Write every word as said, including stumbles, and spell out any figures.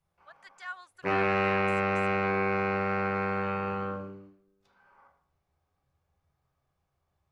What the devil's the